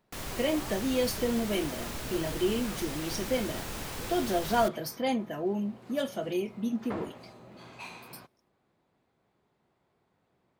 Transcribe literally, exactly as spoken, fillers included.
trenta dies té el novembre, i l'abril, juny i setembre. Tots els altres trenta-un i el febrer vint-i-vuit.